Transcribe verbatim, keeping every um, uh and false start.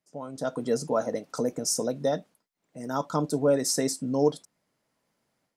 pointer, I could just go ahead and click and select that, and I'll come to where it says node